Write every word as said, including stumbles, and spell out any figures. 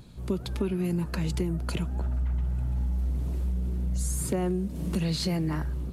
Podporuje na každém kroku. Jsem držena.